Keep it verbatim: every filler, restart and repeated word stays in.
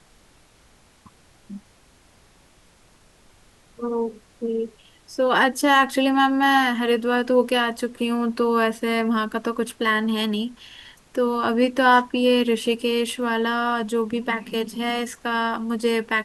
Okay. सो अच्छा, actually ma'am मैं हरिद्वार तो होके आ चुकी हूँ, तो ऐसे वहाँ का तो कुछ प्लान है नहीं। तो अभी तो आप ये ऋषिकेश वाला जो भी पैकेज है इसका मुझे